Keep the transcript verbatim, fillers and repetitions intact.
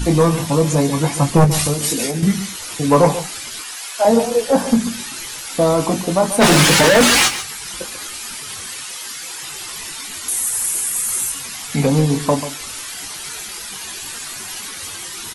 اللي هو الانتخابات زي ما بيحصل فيها انتخابات في الايام دي وبروح ايوه فكنت بكسب الانتخابات. جميل اتفضل.